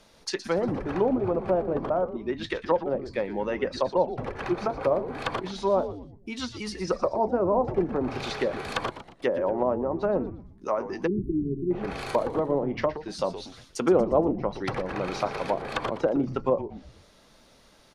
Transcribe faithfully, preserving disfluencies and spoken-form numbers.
Six for him, because normally when a player plays badly, they just get dropped the next game or they get subbed off. With Saka, it's just like he just he's, he's Arteta's asking for him to just get get it online. You know what I'm saying? Like, they need to be patient, but it's whether or not he trusts his subs. To be honest, I wouldn't trust Retail over Saka, but Arteta needs to put